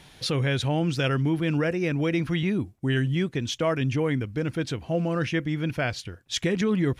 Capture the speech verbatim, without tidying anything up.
Also has homes that are move-in ready and waiting for you, where you can start enjoying the benefits of homeownership even faster. Schedule your